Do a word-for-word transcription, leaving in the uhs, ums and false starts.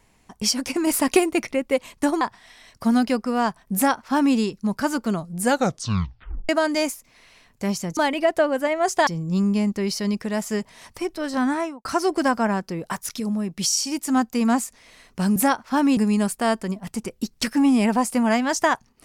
一生懸命叫んでくれてどうも。この曲はザ・ファミリー、もう家族のザがつい定番です。私たちもありがとうございました。人間と一緒に暮らすペットじゃないよ、家族だからという熱き思いびっしり詰まっています。ザ・ファミリー組のスタートに当てていっきょくめに選ばせてもらいました。